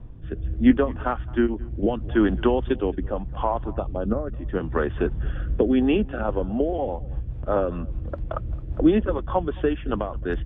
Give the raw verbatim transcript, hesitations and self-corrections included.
You don't have to want to endorse it or become part of that minority to embrace it, but we need to have a more, um, we need to have a conversation about this